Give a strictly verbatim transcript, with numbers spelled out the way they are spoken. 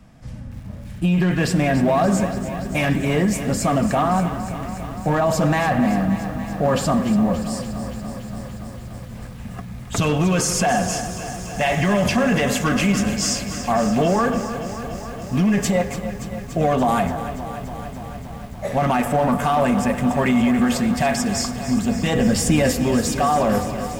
Either this man was and is the Son of God, or else a madman, or something worse. So Lewis says that your alternatives for Jesus are Lord, lunatic, or liar. One of my former colleagues at Concordia University, Texas, who was a bit of a C S Lewis scholar,